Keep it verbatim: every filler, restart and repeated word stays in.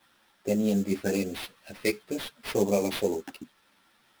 tenien diferents efectes sobre la salut.